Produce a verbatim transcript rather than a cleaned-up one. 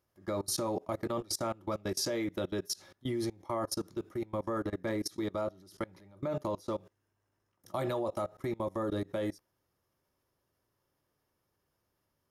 ago. So I can understand when they say that it's using parts of the Primo Verde base, we have added a sprinkling of menthol. So I know what that Primo Verde base